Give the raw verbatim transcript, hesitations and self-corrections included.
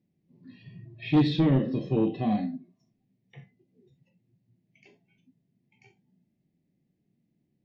She served the full time.